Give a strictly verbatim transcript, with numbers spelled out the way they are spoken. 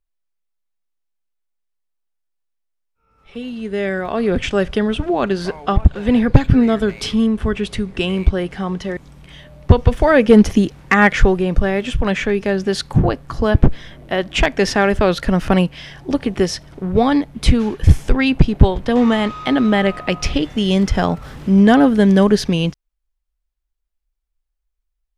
Hey there, all you Extra Life gamers, what is up? Vinny here, back from another Team Fortress two gameplay commentary. But before I get into the actual gameplay, I just want to show you guys this quick clip. Uh, check this out, I thought it was kind of funny. Look at this, one, two, three people, Devilman and a medic. I take the intel, none of them notice me.